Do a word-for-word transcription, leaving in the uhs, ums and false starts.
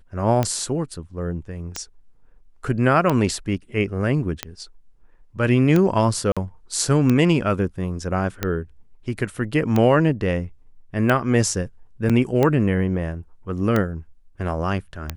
and all sorts of learned things, could not only speak eight languages, but he knew also so many other things that I've heard he could forget more in a day and not miss it than the ordinary man would learn in a lifetime.